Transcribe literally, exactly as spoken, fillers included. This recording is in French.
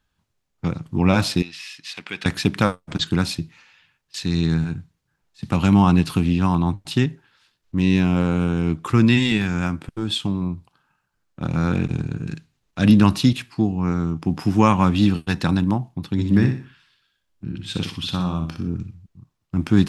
Voilà. Bon, là, c'est, c'est- ça peut être acceptable parce que là, c'est, c'est, euh, c'est pas vraiment un être vivant en entier, mais euh, cloner euh, un peu son euh, à l'identique pour euh, pour pouvoir vivre éternellement entre guillemets, euh, ça, je trouve ça un peu un peu